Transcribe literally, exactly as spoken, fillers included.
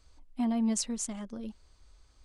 and I miss her sadly.